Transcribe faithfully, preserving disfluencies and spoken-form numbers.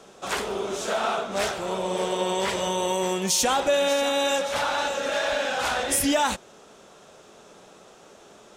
شب مکن شب سیاه